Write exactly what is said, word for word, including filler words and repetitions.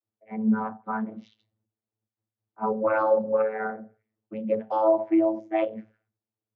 and not punished. A world where we can all feel safe